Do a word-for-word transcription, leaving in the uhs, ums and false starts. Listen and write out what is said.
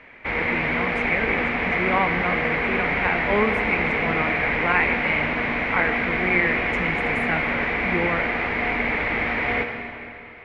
within the known areas, because we all know that if we don't have those things going on in our life, then our career tends to suffer. Your